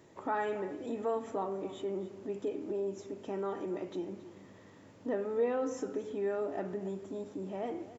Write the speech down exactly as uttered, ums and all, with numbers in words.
crime and evil flourish in wicked ways we cannot imagine. The real superhero ability he had